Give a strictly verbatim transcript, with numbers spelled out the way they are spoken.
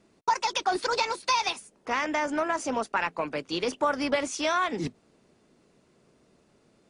Porque el que construyan ustedes. Candace, no lo hacemos para competir, es por diversión. Y...